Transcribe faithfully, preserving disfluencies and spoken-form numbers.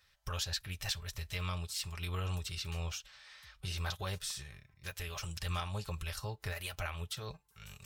prosa escrita sobre este tema, muchísimos libros, muchísimos, muchísimas webs. Ya te digo, es un tema muy complejo, quedaría para mucho.